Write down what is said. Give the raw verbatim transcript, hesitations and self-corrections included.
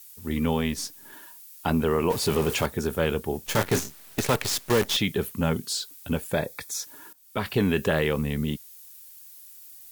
Renoise, and there are lots of other trackers available. Trackers, it's like a spreadsheet of notes and effects. Back in the day on the Amiga,